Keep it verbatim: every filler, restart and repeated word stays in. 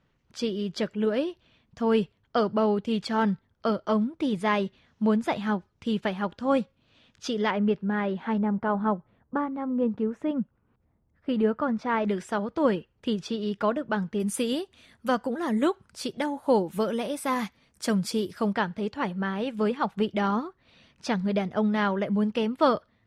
Chị chật lưỡi, thôi, ở bầu thì tròn, ở ống thì dài, muốn dạy học thì phải học thôi. Chị lại miệt mài hai năm cao học, ba năm nghiên cứu sinh. Khi đứa con trai được sáu tuổi thì chị có được bằng tiến sĩ, và cũng là lúc chị đau khổ vỡ lẽ ra, chồng chị không cảm thấy thoải mái với học vị đó. Chẳng người đàn ông nào lại muốn kém vợ,